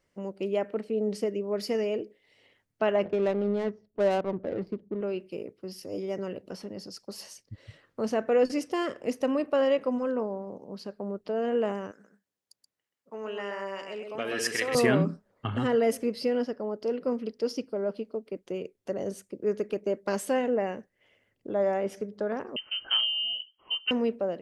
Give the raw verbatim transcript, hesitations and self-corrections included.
como que ya por fin se divorcia de él para que la niña pueda romper el círculo y que pues a ella no le pasen esas cosas. O sea, pero sí está, está muy padre como lo, o sea, como toda la, como la, el La descripción. Ajá. Ajá, la descripción, o sea, como todo el conflicto psicológico que te, transcri- que te pasa la, la escritora, muy padre.